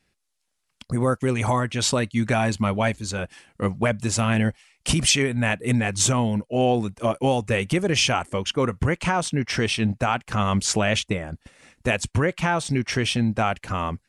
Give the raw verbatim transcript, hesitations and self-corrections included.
We work really hard, just like you guys. My wife is a, a web designer. Keeps you in that in that zone all uh, all day. Give it a shot, folks. Go to brickhouse nutrition dot com slash Dan. That's brickhouse nutrition dot com